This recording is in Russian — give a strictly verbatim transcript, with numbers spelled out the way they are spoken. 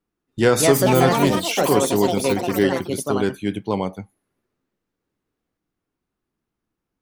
Я особенно рад видеть, что сегодня в Совете Гаити представляют ее дипломаты.